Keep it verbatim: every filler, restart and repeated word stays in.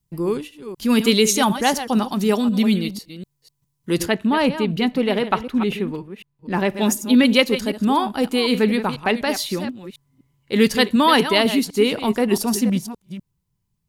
gauche, qui ont été laissés en place pendant environ dix minutes. Le traitement a été bien toléré par tous les chevaux. La réponse immédiate au traitement a été évaluée par palpation et le traitement a été ajusté en cas de sensibilité.